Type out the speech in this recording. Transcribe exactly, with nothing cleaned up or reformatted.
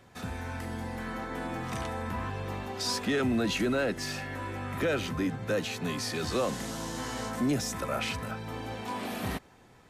С кем начинать каждый дачный сезон не страшно.